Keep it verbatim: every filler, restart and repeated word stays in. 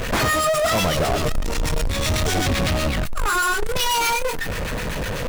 Oh my god. Aw, man!